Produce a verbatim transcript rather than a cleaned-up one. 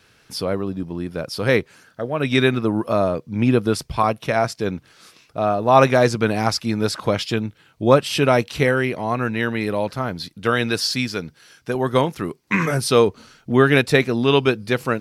So I really do believe that. So, hey, I want to get into the uh, meat of this podcast. And uh, a lot of guys have been asking this question: what should I carry on or near me at all times during this season that we're going through? And so we're going to take a little bit different